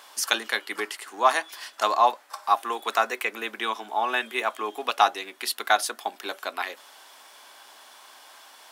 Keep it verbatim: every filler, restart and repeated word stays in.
इसका link activate हुआ है। तब अब आप लोगों को बता दें कि अगले वीडियो हम ऑनलाइन भी आप लोगों को बता देंगे किस प्रकार से फॉर्म फिलअप करना है।